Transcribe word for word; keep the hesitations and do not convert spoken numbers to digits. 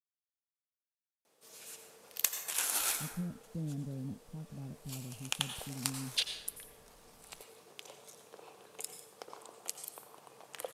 I can't stand or talk about it, Father, he said to me.